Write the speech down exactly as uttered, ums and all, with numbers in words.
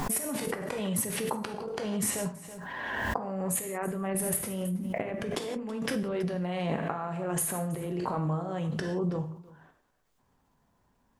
Você não fica tensa? Eu fico um pouco tensa com o seriado, mas assim, é porque é muito doido, né? A relação dele com a mãe, tudo.